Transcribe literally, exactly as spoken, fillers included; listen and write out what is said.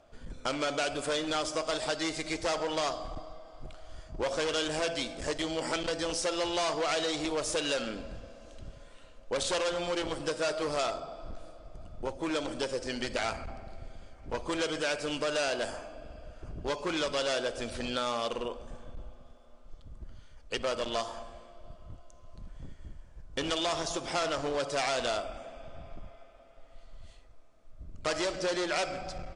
أما بعد، فإن أصدق الحديث كتاب الله، وخير الهدي هدي محمد صلى الله عليه وسلم، وشر الأمور محدثاتها، وكل محدثة بدعة، وكل بدعة ضلالة، وكل ضلالة في النار. عباد الله، إن الله سبحانه وتعالى قد يبتلي العبد